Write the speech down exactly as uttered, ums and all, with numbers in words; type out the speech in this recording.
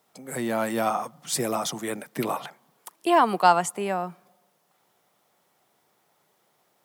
ja, ja siellä asuvien tilalle? Ihan mukavasti, joo.